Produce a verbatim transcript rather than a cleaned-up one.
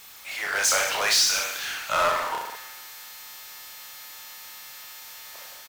here as I place the um,